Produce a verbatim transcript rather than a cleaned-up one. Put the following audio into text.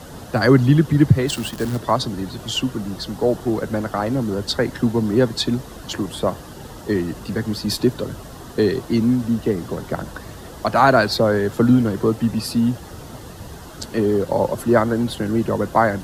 Der er jo et lille bitte passus i den her pressemeddelelse fra Super League, som går på, at man regner med, at tre klubber mere vil tilslutte sig øh, de, hvad kan man sige, stifterne, øh, inden ligaen går i gang. Og der er der altså øh, forlydender i både B B C øh, og, og flere andre internationale medier om, at Bayern